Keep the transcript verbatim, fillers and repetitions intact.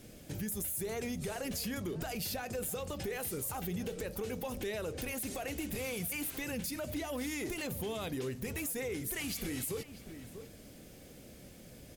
Serviço sério e garantido. Das Chagas Autopeças, Avenida Petróleo Portela, treze quarenta e três, Esperantina, Piauí. Telefone oitenta e seis, três três oito.